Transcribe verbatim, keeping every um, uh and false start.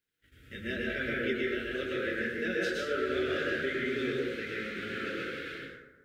And that kind of gives you that look at it. That's